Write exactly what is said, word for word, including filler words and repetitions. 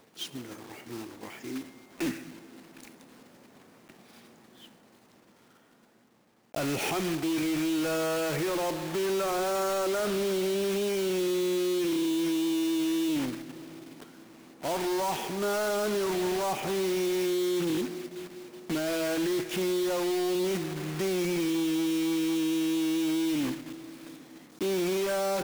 بسم الله الرحمن الرحيم. الحمد لله رب العالمين الرحمن الرحيم مالك يوم الدين إياك